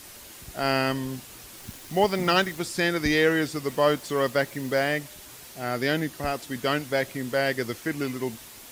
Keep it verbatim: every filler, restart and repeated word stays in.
Um, more than ninety percent of the areas of the boats are vacuum bagged. Uh, the only parts we don't vacuum bag are the fiddly little